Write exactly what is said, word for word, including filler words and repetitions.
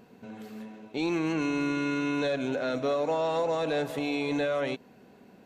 إن الأبرار لفي نعيم